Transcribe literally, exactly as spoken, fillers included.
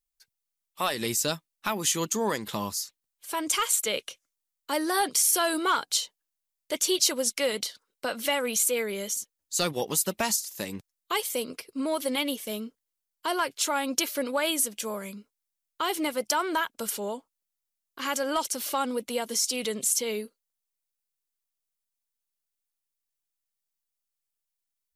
Hi, Lisa. How was your drawing class? Fantastic. I learnt so much. The teacher was good, but very serious. So what was the best thing? I think, more than anything, I liked trying different ways of drawing. I've never done that before. I had a lot of fun with the other students too.